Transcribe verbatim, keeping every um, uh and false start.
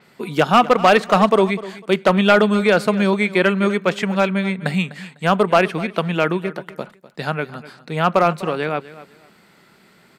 यहाँ पर बारिश कहाँ पर होगी भाई? तमिलनाडु में होगी, असम में होगी, केरल में होगी, पश्चिम बंगाल में होगी? नहीं, यहाँ पर बारिश होगी तमिलनाडु के तट पर, ध्यान रखना। तो यहाँ पर आंसर हो जाएगा